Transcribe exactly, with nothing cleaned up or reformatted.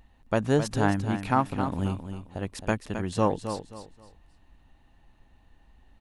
By this time, he confidently had expected results.